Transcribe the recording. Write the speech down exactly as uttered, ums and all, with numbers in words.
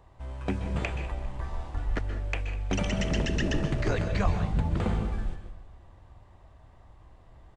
Good going.